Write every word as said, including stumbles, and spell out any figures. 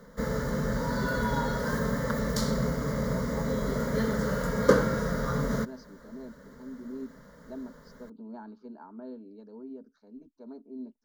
رسم كمان في الهاند ميد لما بتستخدمه يعني في الاعمال اليدويه بتخليك كمان انك